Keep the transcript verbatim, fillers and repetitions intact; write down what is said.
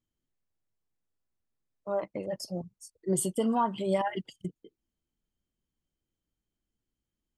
Ouais, exactement. Mais c'est tellement agréable. Et puis,